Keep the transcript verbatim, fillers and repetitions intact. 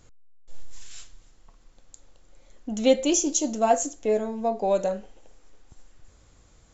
две тысячи двадцать первого года